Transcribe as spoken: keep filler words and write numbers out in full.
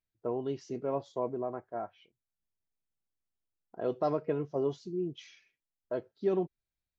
Então nem sempre ela sobe lá na caixa. Aí eu tava querendo fazer o seguinte, aqui eu não